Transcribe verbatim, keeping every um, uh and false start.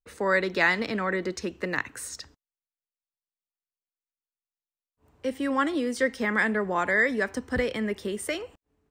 for it again in order to take the next. If you want to use your camera underwater, you have to put it in the casing.